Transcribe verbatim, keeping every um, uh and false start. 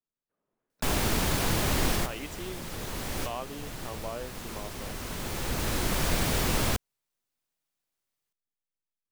Haiti, Bali, Hawaii, Sumatra.